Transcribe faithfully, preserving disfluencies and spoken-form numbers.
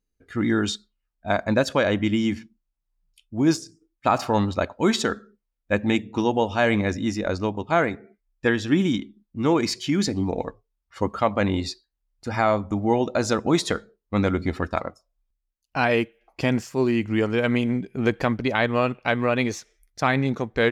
careers. Uh, and that's why I believe with platforms like Oyster that make global hiring as easy as local hiring, there's really no excuse anymore for companies to have the world as their oyster when they're looking for talent. I can fully agree on that. I mean, the company I'm, run, I'm running is tiny in compar-